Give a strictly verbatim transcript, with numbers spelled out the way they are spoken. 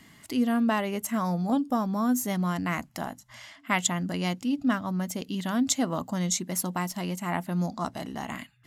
ایران برای تعامل با ما ضمانت داد. هرچند باید دید مقامات ایران چه واکنشی به صحبت‌های طرف مقابل دارن.